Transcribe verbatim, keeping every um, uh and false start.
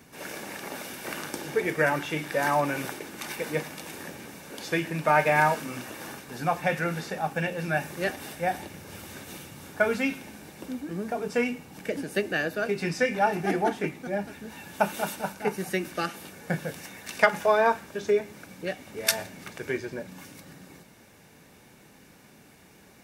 Put your ground sheet down and get your sleeping bag out, and there's enough headroom to sit up in it, isn't there? Yeah. Yeah. Cosy? Mm-hmm. Cup of tea? Kitchen sink there as well. Kitchen sink, yeah, you do your washing, yeah. Kitchen sink, bath. Campfire, just here? Yeah. Yeah, it's the biz, isn't it?